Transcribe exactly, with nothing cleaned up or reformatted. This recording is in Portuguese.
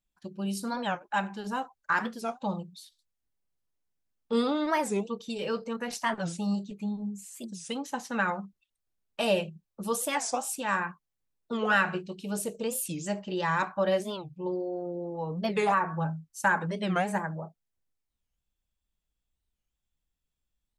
Por isso o nome há- hábitos, a- hábitos atômicos. Um exemplo que eu tenho testado assim, e que tem sido sensacional, é você associar um hábito que você precisa criar, por exemplo, beber água, sabe? Beber mais água.